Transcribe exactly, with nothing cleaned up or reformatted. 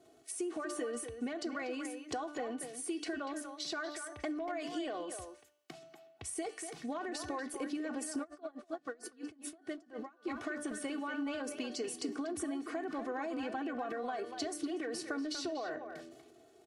seahorses, manta rays, dolphins, sea turtles, sharks, and moray eels. six. Water sports. If you have a snorkel and flippers, you can slip into the rockier parts of Zihuataneos beaches to glimpse an incredible variety of underwater life just meters from the shore.